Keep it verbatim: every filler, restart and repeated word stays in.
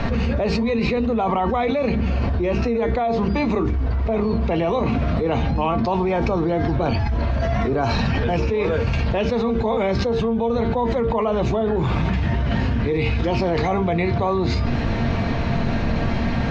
Ese viene siendo la Brahweiler y este de acá es un Pifrul, perro peleador. Mira, no, todo bien, todo bien, compadre. Mira, este, este, es un, este es un Border Cocker cola de fuego. Mire, ya se dejaron venir todos.